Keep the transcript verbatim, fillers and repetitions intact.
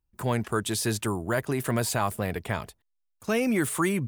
Bitcoin purchases directly from a Southland account. Claim your free